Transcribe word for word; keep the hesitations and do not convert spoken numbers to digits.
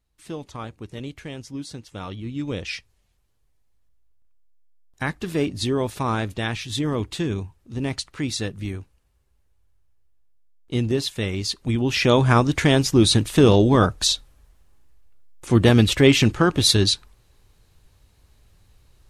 fill type with any translucence value you wish. Activate zero five dash zero two, the next preset view. In this phase, we will show how the translucent fill works. For demonstration purposes,